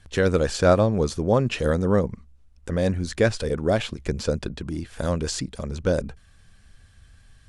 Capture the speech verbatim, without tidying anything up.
The chair that I sat on was the one chair in the room. The man whose guest I had rashly consented to be found a seat on his bed.